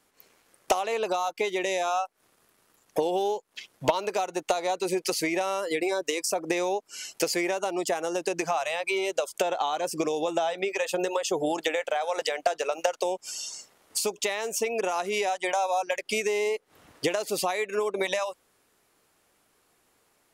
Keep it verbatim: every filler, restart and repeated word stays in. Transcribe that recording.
ताले लगा के जिहड़े आ ਉਹ ਬੰਦ कर दिता गया। तुसीं तस्वीरां जिहड़ियां देख सकते हो, तस्वीरां तुहानूं चैनल दे उत्ते दिखा रहे हैं कि ये दफ्तर आर एस ग्लोबल दा इमीग्रेशन दे मशहूर जिहड़े ट्रैवल एजेंट आ जलंधर तो सुखचैन सिंह राही आ जिहड़ा वा लड़की दे जिहड़ा सुसाइड नोट मिलिया